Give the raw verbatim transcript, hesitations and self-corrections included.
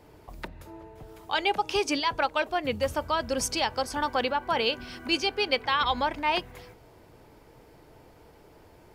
अन्यपक्षे जिला प्रकल्प निर्देशक दृष्टि आकर्षण करने पर बीजेपी नेता अमर नायक